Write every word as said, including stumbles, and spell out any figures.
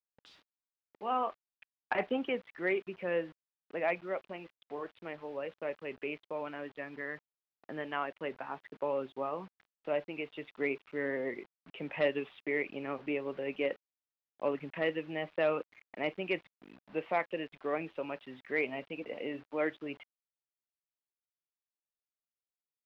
Well, I think it's great because, like, I grew up playing sports my whole life, so I played baseball when I was younger, and then now I play basketball as well. So I think it's just great for competitive spirit, you know, be able to get all the competitiveness out. And I think it's the fact that it's growing so much is great, and I think it is largely